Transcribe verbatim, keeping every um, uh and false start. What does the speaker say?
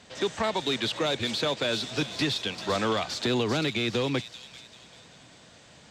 He'll probably describe himself as the distant runner-up. Still a renegade, though.